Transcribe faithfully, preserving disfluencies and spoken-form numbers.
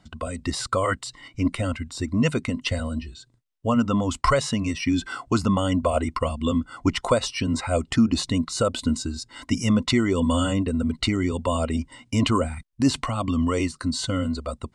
by Descartes encountered significant challenges. One of the most pressing issues was the mind-body problem, which questions how two distinct substances, the immaterial mind and the material body, interact. This problem raised concerns about the